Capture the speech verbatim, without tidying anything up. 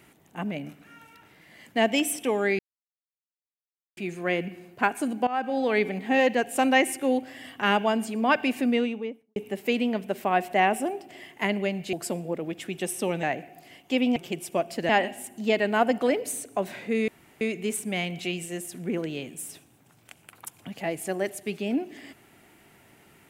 Amen. Now, this story, if you've read parts of the Bible or even heard at Sunday school, uh, ones you might be familiar with, with the feeding of the five thousand and when Jesus walks on water, which we just saw in the day, giving a kid spot today. That's yet another glimpse of who this man Jesus really is. Okay, so let's begin